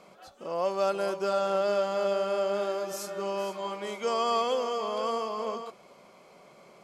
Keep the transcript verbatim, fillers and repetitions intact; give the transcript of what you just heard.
اول دستامو نگاه